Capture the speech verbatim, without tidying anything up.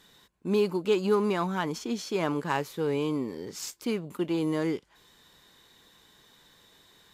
미국의 유명한 씨씨엠 가수인 스티브 그린을